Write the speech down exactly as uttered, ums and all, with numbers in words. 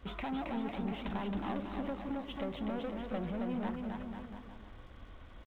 Ich kann ja ohne die Strahlung auszusetzen, stellt Moritz sein Handy nach.